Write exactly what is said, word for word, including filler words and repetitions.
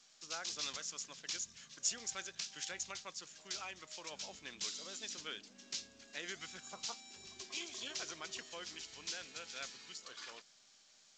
sagen, sondern weißt du, was du noch vergisst? Beziehungsweise, du steigst manchmal zu früh ein, bevor du auf Aufnehmen drückst, aber das ist nicht so wild. Ey, wir befinden... Also manche Folgen nicht wundern, ne? Da begrüßt euch Cloud.